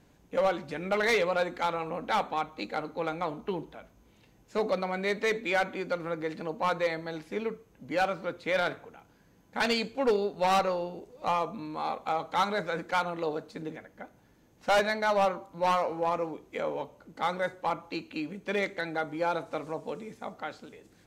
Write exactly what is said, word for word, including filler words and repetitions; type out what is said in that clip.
వాళ్ళు జనరల్గా ఎవరు అధికారంలో ఉంటే ఆ పార్టీకి అనుకూలంగా ఉంటూ ఉంటారు. సో కొంతమంది అయితే పీఆర్టీ తరఫున గెలిచిన ఉపాధ్యాయ ఎమ్మెల్సీలు బీఆర్ఎస్లో చేరారు కూడా. కానీ ఇప్పుడు వారు కాంగ్రెస్ అధికారంలో వచ్చింది కనుక సహజంగా వారు వారు కాంగ్రెస్ పార్టీకి వ్యతిరేకంగా బీఆర్ఎస్ తరఫున పోటీ చేసే అవకాశం లేదు.